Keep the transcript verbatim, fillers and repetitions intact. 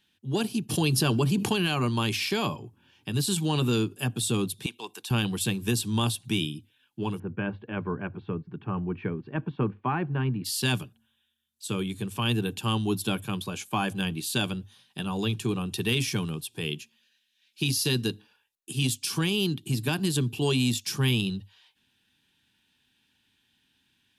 what he points out, what he pointed out on my show, and this is one of the episodes people at the time were saying this must be one of the best ever episodes of the Tom Woods Show. It's episode five ninety-seven. So you can find it at tomwoods.com slash 597, and I'll link to it on today's show notes page. He said that he's trained, he's gotten his employees trained